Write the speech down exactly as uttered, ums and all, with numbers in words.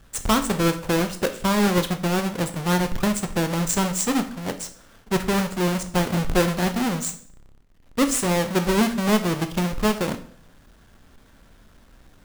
It's possible, of course, that folly was regarded as the vital principle by some Cynicoites, which were influenced by important ideas. If so, the belief never became prevalent.